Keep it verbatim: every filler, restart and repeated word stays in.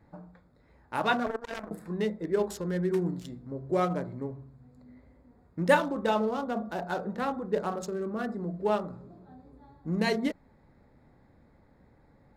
abaana b'obuwala mufune ebyokusoma ebirungi mu ggwanga lino. Ntambudde amawanga ntambudde amasomero mangi mu ggwanga naye